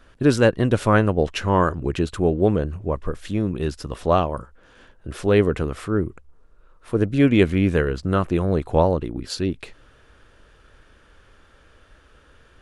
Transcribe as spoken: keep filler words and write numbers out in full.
It is that indefinable charm which is to a woman what perfume is to the flower, and flavor to the fruit, for the beauty of either is not the only quality we seek.